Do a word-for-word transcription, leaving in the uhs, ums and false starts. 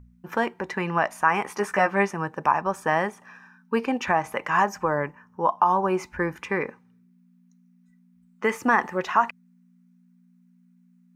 conflict between what science discovers and what the Bible says, we can trust that God's Word will always prove true. This month, we're talking